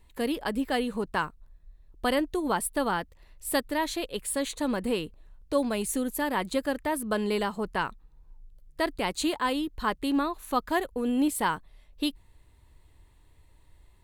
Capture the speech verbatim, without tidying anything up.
करी अधिकारी होता, परंतु वास्तवात सतराशे एकसष्ट मध्ये तो म्हैसूरचा राज्यकर्ताच बनलेला होता, तर त्याची आई फातिमा फखर ऊन निसा ही